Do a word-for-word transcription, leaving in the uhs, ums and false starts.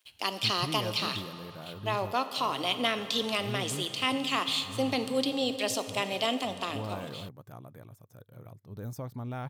การค้ากันค่ะเราก็ขอแนะนำทีมงานใหม่สี่ท่านค่ะซึ่งเป็นผู้ที่มีประสบการณ์ในด้านต่างๆของ Jag har jobbat i alla delar så att säga överallt och det är en sak som man lär